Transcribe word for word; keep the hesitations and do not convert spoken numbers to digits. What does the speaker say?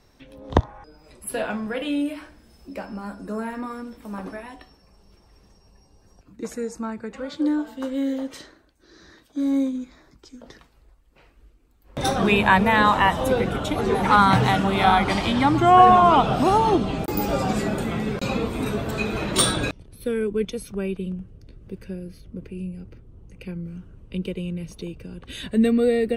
So I'm ready, got my glam on for my grad. This is my graduation outfit. Yay, cute. We are now at Secret Kitchen um, and we are gonna eat yum drop. Woo! So we're just waiting because we're picking up the camera and getting an S D card, and then we're gonna